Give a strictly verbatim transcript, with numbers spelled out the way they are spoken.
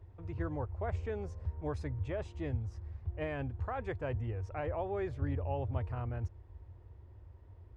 I'd love to hear more questions, more suggestions, and project ideas. I always read all of my comments.